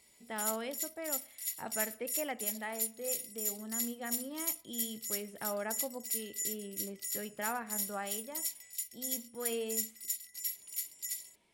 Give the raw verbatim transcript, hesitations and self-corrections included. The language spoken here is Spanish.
Todo eso, pero aparte que la tienda es de, de una amiga mía y pues ahora como que eh, le estoy trabajando a ella y pues